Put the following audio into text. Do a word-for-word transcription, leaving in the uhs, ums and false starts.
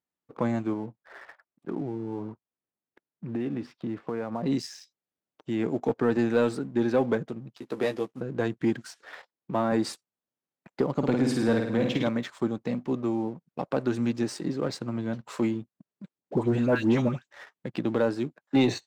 campanha do do deles, que foi a mais que o copyright deles deles é o Beto, que também é do da da Hyperions. Mas tem uma campanha que eles fizeram aqui bem antigamente, que foi no tempo do lá pra dois mil e dezesseis, eu acho, se eu não me engano, que foi o governo da Dilma, né, aqui do Brasil. Isso.